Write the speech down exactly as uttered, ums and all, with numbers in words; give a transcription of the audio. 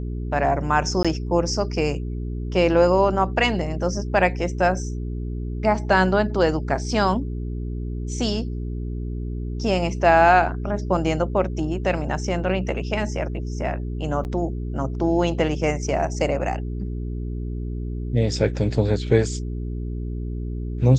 para armar su discurso que, que luego no aprenden. Entonces, ¿para qué estás gastando en tu educación si quien está respondiendo por ti termina siendo la inteligencia artificial y no tú, no tu inteligencia cerebral? Exacto, entonces pues no